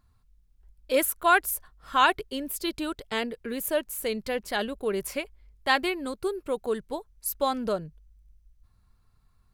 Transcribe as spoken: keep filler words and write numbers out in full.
Escorts heart institute and research centre চালু করেছে তাদের নতুন প্রকল্প স্পন্দন